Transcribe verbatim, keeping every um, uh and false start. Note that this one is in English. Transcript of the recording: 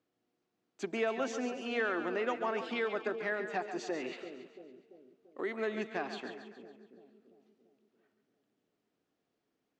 To be a listening ear when they don't want to hear what their parents have to say, or even their youth pastor.